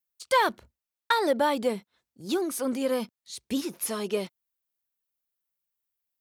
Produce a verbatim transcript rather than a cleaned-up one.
Stopp! Alle beide! Jungs und ihre Spielzeuge!